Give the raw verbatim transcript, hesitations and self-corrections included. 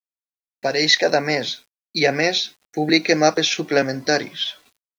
Apareix cada mes i, a més, publica mapes suplementaris.